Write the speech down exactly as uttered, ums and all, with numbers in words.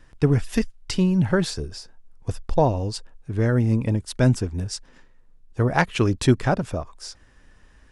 There were fifteen hearses, with palls varying in expensiveness. There were actually two catafalques.